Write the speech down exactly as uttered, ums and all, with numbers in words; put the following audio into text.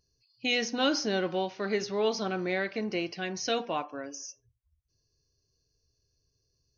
He is most notable for his roles on American daytime soap operas.